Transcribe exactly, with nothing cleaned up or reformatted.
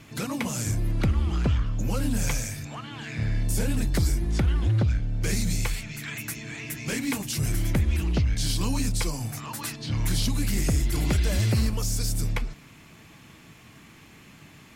Gun on my head. Gun on my head. One and a half. One and a half. Ten in the clip. Ten in the clip. Baby. Baby, baby. Baby, don't trip. Baby, don't trip. Just lower your tone. Lower your tone. Cause you can get hit. Don't let that hit in my system.